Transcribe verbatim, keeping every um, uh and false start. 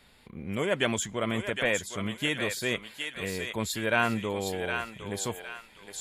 Noi abbiamo sicuramente perso, mi chiedo se, eh, considerando le soff-